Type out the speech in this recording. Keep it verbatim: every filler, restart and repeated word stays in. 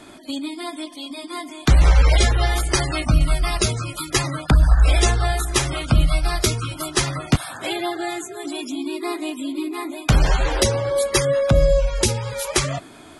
मुझे जीने ना दे, जीने ना दे।